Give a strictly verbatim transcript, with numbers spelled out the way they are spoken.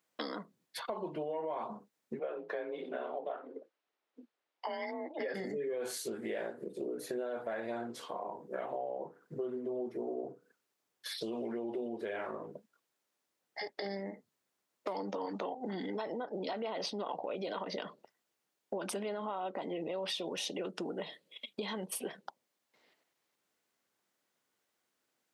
嗯，差不多吧，一般跟你呢，我感觉。哦，也是这个时间，就是现在白天很长，然后温度就十五六度这样的。嗯嗯，懂懂懂，嗯，那那你那边还是暖和一点的，好像。我这边的话，感觉没有十五十六度的样子。